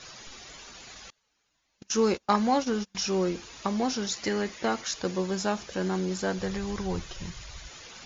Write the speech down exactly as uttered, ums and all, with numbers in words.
Джой, а можешь, Джой, а можешь сделать так, чтобы вы завтра нам не задали уроки?